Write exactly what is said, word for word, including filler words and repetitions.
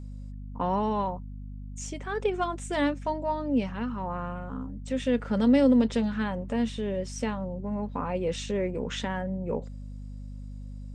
哦，其他地方自然风光也还好啊，就是可能没有那么震撼，但是像温哥华也是有山有